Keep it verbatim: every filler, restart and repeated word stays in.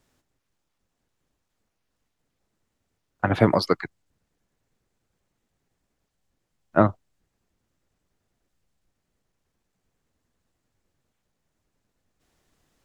انا فاهم قصدك كده. اه.